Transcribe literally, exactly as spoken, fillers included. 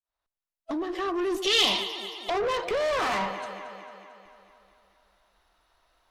Oh my god, what is that? Oh my god!